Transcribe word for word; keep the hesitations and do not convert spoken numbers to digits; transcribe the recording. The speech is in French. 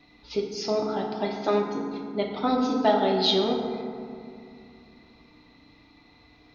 Cette zone représente la principale région